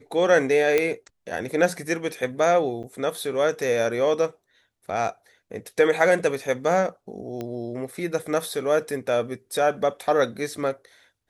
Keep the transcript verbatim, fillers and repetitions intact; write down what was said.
الكورة ان هي ايه، يعني في ناس كتير بتحبها وفي نفس الوقت هي رياضة. فانت بتعمل حاجة انت بتحبها ومفيدة في نفس الوقت، انت بتساعد بقى بتحرك جسمك،